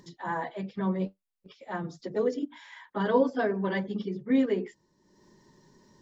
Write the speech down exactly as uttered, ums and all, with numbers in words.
uh, economic um, stability. But also what I think is really